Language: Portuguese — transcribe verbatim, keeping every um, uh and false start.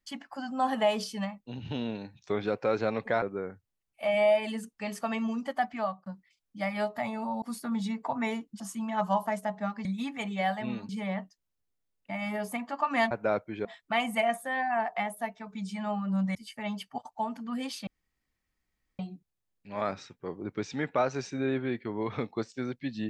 típico do Nordeste, né? Uhum. Então já tá já no cara da... É, eles, eles comem muita tapioca. E aí eu tenho o costume de comer. Tipo assim, minha avó faz tapioca delivery e ela é muito Hum, direto. É, eu sempre tô comendo. cardápio já. Mas essa, essa que eu pedi no, no desse é diferente por conta do recheio. Nossa, pô, depois você me passa esse delivery que eu vou com certeza pedir.